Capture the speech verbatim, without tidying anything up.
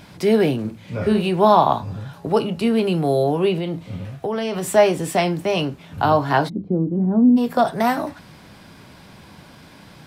doing no. who you are, mm-hmm. or what you do anymore, or even mm-hmm. all they ever say is the same thing. Mm-hmm. Oh, how's your children? How many you got now?